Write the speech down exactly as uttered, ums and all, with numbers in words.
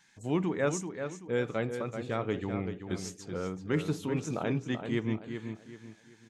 Obwohl du erst, Obwohl du erst äh, dreiundzwanzig Jahre jung bist, äh, möchtest du uns einen Einblick geben,